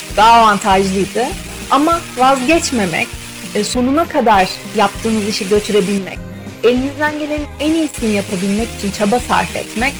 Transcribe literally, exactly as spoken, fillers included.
daha avantajlıydı. Ama vazgeçmemek, sonuna kadar yaptığınız işi götürebilmek, elinizden gelenin en iyisini yapabilmek için çaba sarf etmek